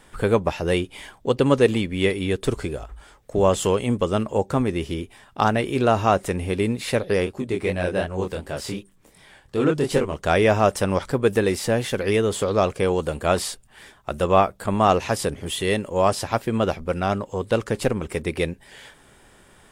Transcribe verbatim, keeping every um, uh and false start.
kaga baxday wadamada Liibiya iyo Turkiga kuwaasoo in badan oo ka mid ahi aanay ilaa haatan helin sharci ay ku degenaadaan wadankaasi. dowladda Jarmalka ayaa haatan wax ka bedelaysa sharciyada socdaalka ee wadankaas. haddaba Kamaal Xasan Xuseen oo ah saxafi madax bannaan oo dalka Jarmalka degan